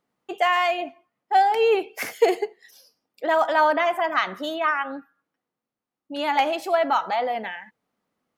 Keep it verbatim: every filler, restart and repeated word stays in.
ดีใจเฮ้ย เราเราได้สถานที่ยัง มีอะไรให้ช่วยบอกได้เลยนะ